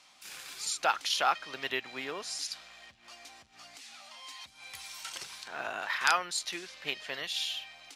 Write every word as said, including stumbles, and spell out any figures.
Stock Shock limited wheels. Uh, Houndstooth paint finish.